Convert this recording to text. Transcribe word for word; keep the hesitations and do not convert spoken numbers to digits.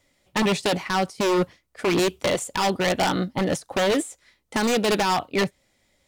understood how to create this algorithm and this quiz. Tell me a bit about your